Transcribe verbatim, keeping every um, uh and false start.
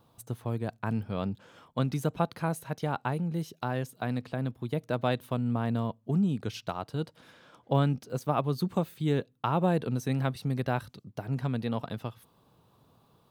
Folge anhören. Und dieser Podcast hat ja eigentlich als eine kleine Projektarbeit von meiner Uni gestartet. Und es war aber super viel Arbeit und deswegen habe ich mir gedacht, dann kann man den auch einfach